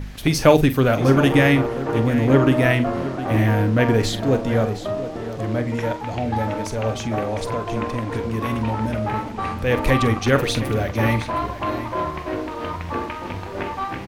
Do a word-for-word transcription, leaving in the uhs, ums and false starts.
if he's healthy for that Liberty game, they win the Liberty game, and maybe they split the other. And maybe the, the home game against L S U, they lost thirteen ten, couldn't get any momentum. They have K J Jefferson for that game.